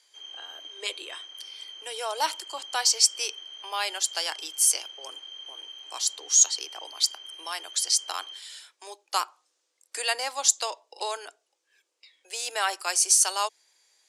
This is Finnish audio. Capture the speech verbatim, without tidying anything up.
ää, media? No joo, lähtökohtaisesti mainostaja itse on, on vastuussa siitä omasta mainoksestaan, mutta kyllä neuvosto on viimeaikaisissa lausunnoissa